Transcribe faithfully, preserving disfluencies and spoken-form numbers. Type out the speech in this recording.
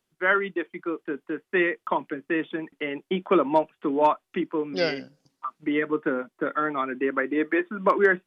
very difficult to, to say compensation in equal amounts to what people may yeah. be able to, to earn on a day-by-day basis. But we are